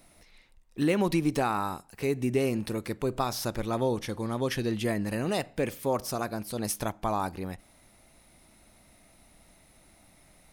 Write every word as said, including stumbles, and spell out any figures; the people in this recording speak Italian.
l'emotività che è di dentro e che poi passa per la voce con una voce del genere non è per forza la canzone strappalacrime.